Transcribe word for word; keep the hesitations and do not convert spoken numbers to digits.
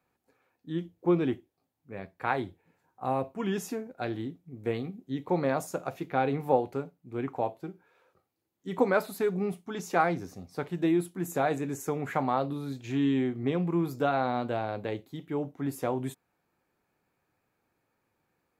E quando ele é, cai, a polícia ali vem e começa a ficar em volta do helicóptero. E começam a ser alguns policiais, assim. Só que daí os policiais, eles são chamados de membros da, da, da equipe ou policial do